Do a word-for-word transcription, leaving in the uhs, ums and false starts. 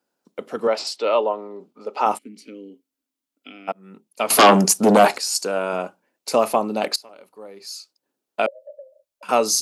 progressed along the path until um, I found the next uh, until I found the next site of grace. Uh, has